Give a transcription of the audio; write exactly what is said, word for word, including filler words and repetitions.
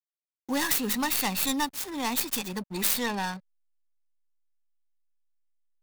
我要是有什么闪失，那自然是姐姐的不是了。